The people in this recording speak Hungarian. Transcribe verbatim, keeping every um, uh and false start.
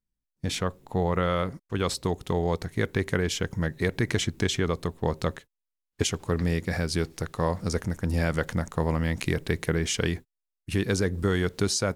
és akkor fogyasztóktól voltak értékelések, meg értékesítési adatok voltak, és akkor még ehhez jöttek a, ezeknek a nyelveknek a valamilyen kiértékelései. Úgyhogy ezekből jött össze,